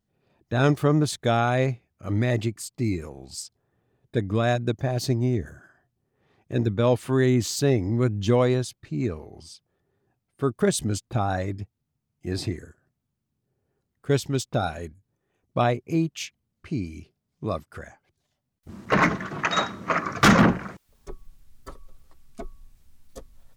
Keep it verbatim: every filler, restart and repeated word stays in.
Down from the sky a magic steals to glad the passing ear, and the belfries sing with joyous peals, for Christmastide is here. Christmastide by H P Lovecraft.